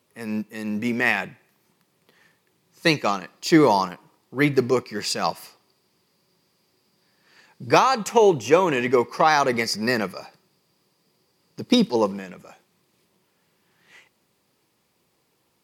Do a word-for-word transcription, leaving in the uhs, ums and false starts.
and, and be mad. Think on it. Chew on it. Read the book yourself. God told Jonah to go cry out against Nineveh, the people of Nineveh.